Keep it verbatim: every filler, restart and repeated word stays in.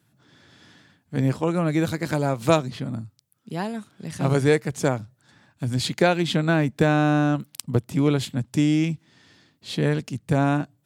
ואני יכול גם להגיד אחר כך על האהבה הראשונה. יאללה, לך. אבל זה יהיה קצר. אז נשיקה הראשונה הייתה בטיול השנתי של כיתה